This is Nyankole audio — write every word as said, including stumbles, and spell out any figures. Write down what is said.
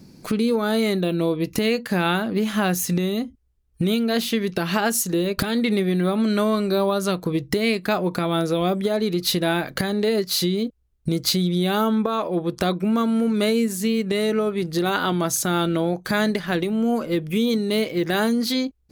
kuriya wayenda nobiteeka bihasire ningashi bitahasire kandi nibinura munonga waza kubiteeka okabanza wabyarikira kandi eki nikiyamba obutagumamu maizi reero bigira amasaano kandi harimu ebyine erangi